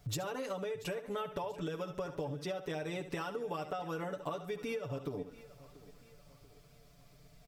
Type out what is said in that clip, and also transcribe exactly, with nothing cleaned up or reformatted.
જ્યારે અમે ટ્રેકના top level પર પહોંચ્યા ત્યારે ત્યાંનું વાતાવરણ અદ્વિતીય હતું.